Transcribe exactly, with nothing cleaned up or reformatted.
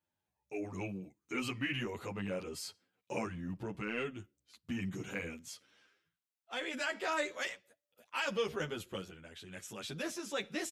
Oh no, there's a meteor coming at us. Are you prepared? Be in good hands. I mean, that guy, I'll vote for him as president, actually, next election. This is like, this